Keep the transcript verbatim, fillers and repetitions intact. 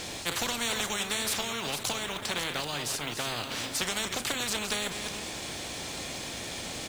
포럼이 열리고 있는 서울 워커힐 호텔에 나와 있습니다. 지금은 포퓰리즘 대